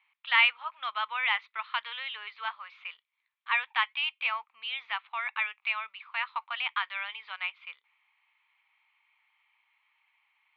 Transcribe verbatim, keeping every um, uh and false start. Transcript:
ক্লাইভক নবাবৰ ৰাজপ্ৰসাদলৈ লৈ যোৱা হৈছিল আৰু তাতেই তেওঁক মীৰ জাফৰ আৰু তেওঁৰ বিষয়াসকলে আদৰণি জনাইছিল।